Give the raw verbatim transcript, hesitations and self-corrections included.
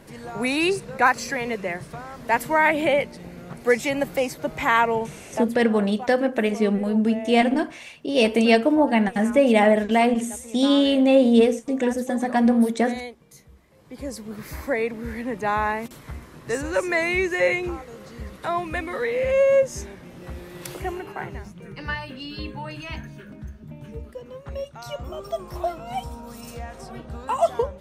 We got stranded there. That's where I hit Bridget in the face with a paddle. Súper bonito, me pareció muy, muy tierno y he tenido como ganas de ir a verla al cine y eso, incluso están sacando muchas. Because we were afraid we were gonna die. This is amazing. Oh, memories. Okay, I'm gonna cry now. Am I a yee boy yet? I'm gonna make your mother cry. Oh.